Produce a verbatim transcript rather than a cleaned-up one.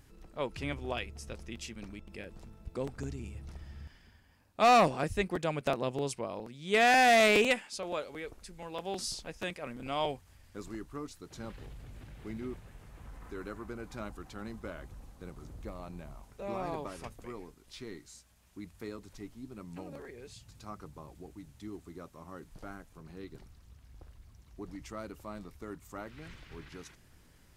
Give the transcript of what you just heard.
Oh, King of Light. That's the achievement we get. Go goody. Oh, I think we're done with that level as well. Yay! So what, are we have two more levels, I think? I don't even know. As we approached the temple, we knew if there had ever been a time for turning back, then it was gone now. Oh, blinded by the thrill me. of the chase, we'd failed to take even a moment oh, there he is. to talk about what we'd do if we got the heart back from Hagen. Would we try to find the third fragment, or just